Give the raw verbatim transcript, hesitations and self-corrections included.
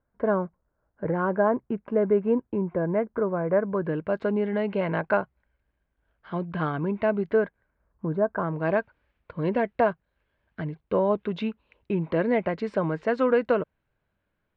पात्रांव, रागान इतले बेगीन इंटरनॅट प्रोव्हायडर बदलपाचो निर्णय घेनाका. हांव धा मिण्टां भितर म्हज्या कामगाराक थंय धाडटां आनी तो तुजी इंटरनॅटाची समस्या सोडयतलो.